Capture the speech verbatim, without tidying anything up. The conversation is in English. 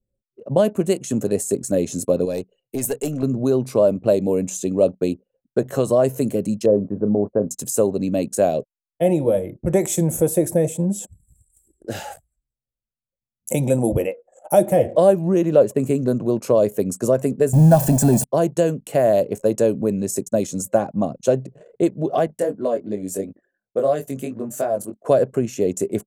My prediction for this Six Nations, by the way, is that England will try and play more interesting rugby because I think Eddie Jones is a more sensitive soul than he makes out. Anyway, prediction for Six Nations? England will win it. Okay. I really like to think England will try things because I think there's nothing to lose. I don't care if they don't win the Six Nations that much. I, it, I don't like losing, but I think England fans would quite appreciate it if